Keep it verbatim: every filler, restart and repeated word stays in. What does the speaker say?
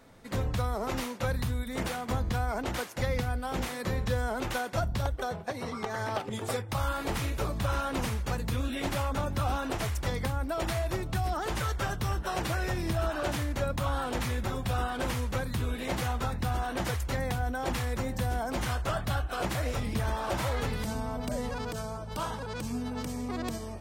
काम कर जूली का मकान बच के आना मेरे जान ता ता ता ता भैया नीचे पान की दुकान पर जूली का मकान बच के गाना मेरी जान ता ता ता ता भैया नीचे पान की दुकान पर जूली का मकान बच के आना मेरी जान ता ता ता ता भैया।